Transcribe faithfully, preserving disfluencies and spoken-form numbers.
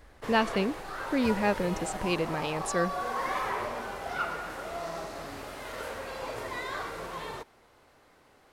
Nothing, for you have anticipated my answer.